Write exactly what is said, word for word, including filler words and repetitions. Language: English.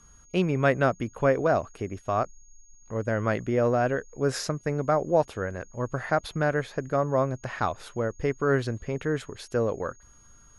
Amy might not be quite well, Katie thought. Or there might be a letter with something about Walter in it, or perhaps matters had gone wrong at the house, where paperers and painters were still at work.